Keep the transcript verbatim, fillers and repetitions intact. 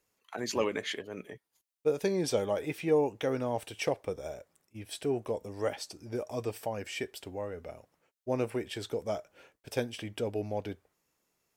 And he's low initiative, isn't he? But the thing is, though, like if you're going after Chopper there, you've still got the rest, the other five ships to worry about. One of which has got that potentially double modded